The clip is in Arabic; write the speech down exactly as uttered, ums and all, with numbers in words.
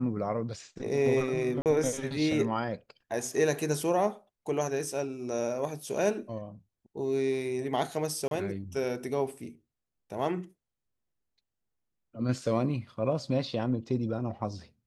بالعربي بس. إيه بص ماشي انا دي معاك. أسئلة كده سرعة، كل واحد هيسأل آه، واحد سؤال، اه. ودي معاك خمس ثواني ايوه. ت- تجاوب فيه. تمام. خمس ثواني خلاص ماشي يا عم، ابتدي بقى انا وحظي.